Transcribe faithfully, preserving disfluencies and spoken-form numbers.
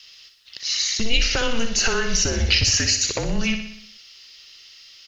Newfoundland time zone consists only